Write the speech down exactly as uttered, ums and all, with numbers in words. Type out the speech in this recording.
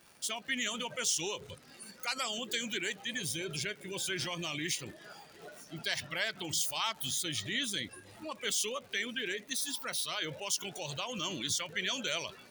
Isso é uma opinião de uma pessoa, pô. Cada um tem o direito de dizer, do jeito que vocês jornalistas interpretam os fatos, vocês dizem, uma pessoa tem o direito de se expressar. Eu posso concordar ou não, isso é a opinião dela.